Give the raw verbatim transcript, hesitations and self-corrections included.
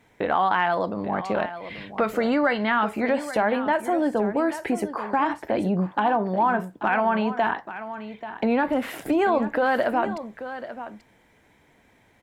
I'll add a little bit more to it. But for you right now, if you're just starting, that sounds like the worst piece of crap that you, I don't want to, I don't want to eat that. And you're not going to feel good about